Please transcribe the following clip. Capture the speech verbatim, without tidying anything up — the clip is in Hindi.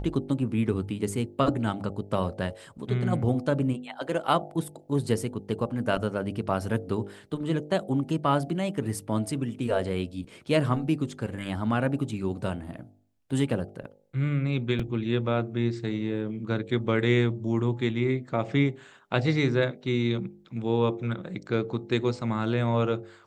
कुत्तों की ब्रीड होती है, जैसे एक पग नाम का कुत्ता होता है, वो तो इतना हम्म। भौंकता भी नहीं है। अगर आप उस उस जैसे कुत्ते को अपने दादा दादी के पास रख दो, तो मुझे लगता है उनके पास भी ना एक रिस्पॉन्सिबिलिटी आ जाएगी कि यार हम भी कुछ कर रहे हैं, हमारा भी कुछ योगदान है। तुझे क्या लगता है? हम्म, नहीं बिल्कुल ये बात भी सही है। घर के बड़े बूढ़ों के लिए काफी अच्छी चीज है कि वो अपने एक कुत्ते को संभालें और